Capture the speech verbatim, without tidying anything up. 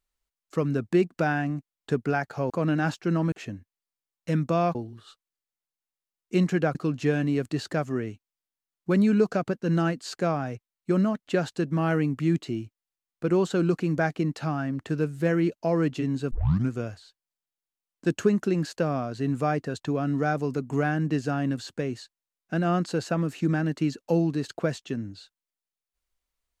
From the Big Bang to black hole on an astronomical mission. Embarkles. Introductory journey of discovery. When you look up at the night sky, you're not just admiring beauty, but also looking back in time to the very origins of the universe. The twinkling stars invite us to unravel the grand design of space and answer some of humanity's oldest questions.